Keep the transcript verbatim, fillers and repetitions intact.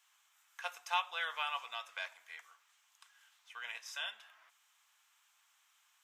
Cut the top layer of vinyl but not the backing paper. So we're going to hit send.